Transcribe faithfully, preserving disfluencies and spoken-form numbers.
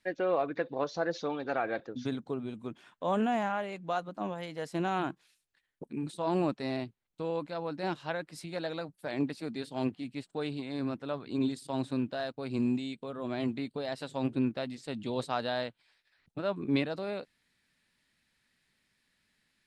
में तो अभी तक बहुत सारे सॉन्ग इधर आ जाते हैं उसके। बिल्कुल बिल्कुल। और ना यार एक बात बताऊं भाई, जैसे ना सॉन्ग होते हैं तो क्या बोलते हैं, हर किसी की अलग अलग फैंटेसी होती है सॉन्ग की। किस कोई ही- मतलब इंग्लिश सॉन्ग सुनता है, कोई हिंदी, कोई रोमांटिक, कोई ऐसा सॉन्ग सुनता है जिससे जोश आ जाए। मतलब मेरा तो